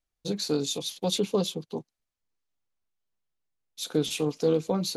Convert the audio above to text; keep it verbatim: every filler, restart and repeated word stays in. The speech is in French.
musique, c'est sur Spotify surtout. Parce que sur le téléphone, c'est